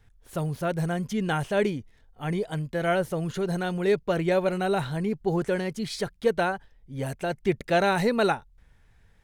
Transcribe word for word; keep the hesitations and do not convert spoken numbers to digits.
संसाधनांची नासाडी आणि अंतराळ संशोधनामुळे पर्यावरणाला हानी पोहोचण्याची शक्यता याचा तिटकारा आहे मला.